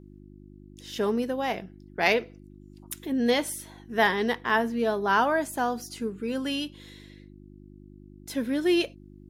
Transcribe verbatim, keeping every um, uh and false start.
Show me the way, right? And this then, as we allow ourselves to really, to really